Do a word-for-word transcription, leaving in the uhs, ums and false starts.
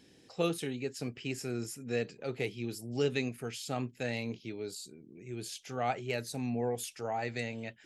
closer, you get some pieces that, okay, he was living for something. He was, he was, stri- he had some moral striving.